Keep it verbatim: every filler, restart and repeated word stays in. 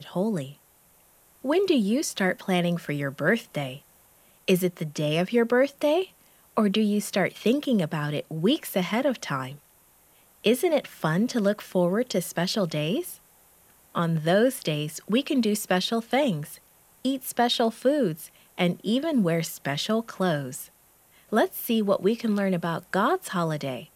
holy. When do you start planning for your birthday? Is it the day of your birthday? Or do you start thinking about it weeks ahead of time? Isn't it fun to look forward to special days? On those days, we can do special things, eat special foods, and even wear special clothes. Let's see what we can learn about God's holiday.